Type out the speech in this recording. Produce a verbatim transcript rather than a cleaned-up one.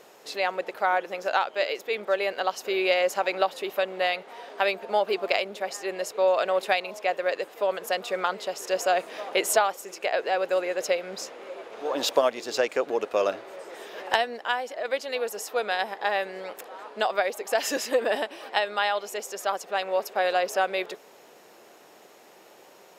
Actually, I'm with the crowd and things like that, but it's been brilliant the last few years, having lottery funding, having more people get interested in the sport and all training together at the Performance Centre in Manchester, so it started to get up there with all the other teams. What inspired you to take up water polo? Um, I originally was a swimmer, um, not a very successful swimmer. Um, my older sister started playing water polo, so I moved